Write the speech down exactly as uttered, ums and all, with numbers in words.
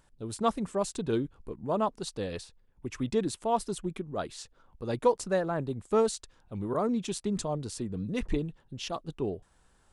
There was nothing for us to do but run up the stairs, which we did as fast as we could race, but they got to their landing first, and we were only just in time to see them nip in and shut the door.